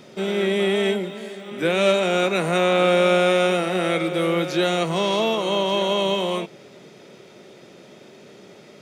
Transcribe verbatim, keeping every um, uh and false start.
در هر دو جهان